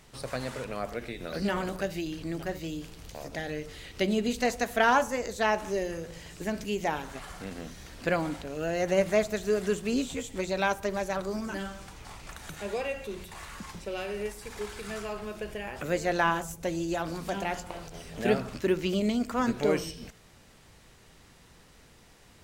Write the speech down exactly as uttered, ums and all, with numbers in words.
Essa apanha por... Não há por aqui, não? Não, nunca vi, nunca vi. Oh. Tenho visto esta frase já de, de antiguidade. Uhum. Pronto, é destas do, dos bichos, veja lá se tem mais alguma. Não, agora é tudo. Sei lá, ver se ficou aqui mais alguma para trás. Veja lá se tem aí alguma para trás. Provinem enquanto... Depois...